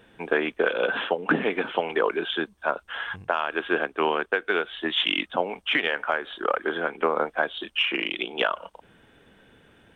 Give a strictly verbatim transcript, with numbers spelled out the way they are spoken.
的一个风一个风流，就是啊，大家就是很多在这个时期，从去年开始吧，就是很多人开始去领养